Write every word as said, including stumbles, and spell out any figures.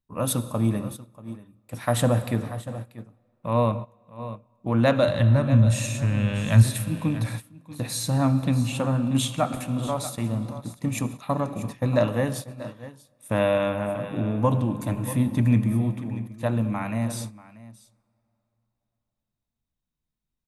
رأس القبيلة دي كانت حاجة شبه كده. اه. ولا بقى النبي مش يعني زي ممكن تح- تحسها ممكن مش شبه، مش لا مش المزرعة السعيدة، انت كنت بتمشي وتتحرك وبتحل ألغاز. ف وبرضه كان في تبني بيوت وتتكلم مع ناس.